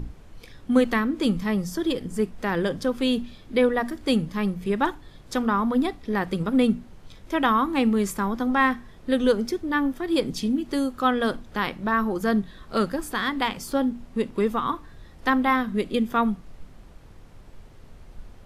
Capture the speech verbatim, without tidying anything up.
mười tám tỉnh thành xuất hiện dịch tả lợn châu Phi đều là các tỉnh thành phía Bắc, trong đó mới nhất là tỉnh Bắc Ninh. Theo đó, ngày mười sáu tháng ba, lực lượng chức năng phát hiện chín mươi tư con lợn tại ba hộ dân ở các xã Đại Xuân, huyện Quế Võ, Tam Đa, huyện Yên Phong,